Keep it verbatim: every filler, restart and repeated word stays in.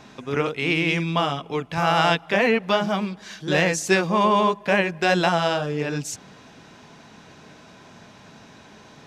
अब्रो ईमा उठा कर बहम लैस हो कर दलायल